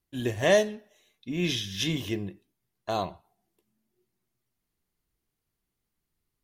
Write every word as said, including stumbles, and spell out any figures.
Lhan yijeǧǧigen-a.